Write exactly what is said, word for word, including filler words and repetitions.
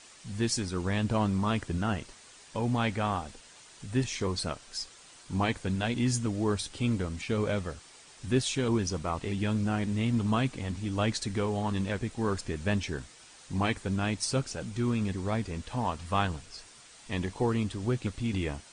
This is a rant on Mike the Knight. Oh my god. This show sucks. Mike the Knight is the worst Kingdom show ever. This show is about a young knight named Mike and he likes to go on an epic worst adventure. Mike the Knight sucks at doing it right and taught violence. And according to Wikipedia,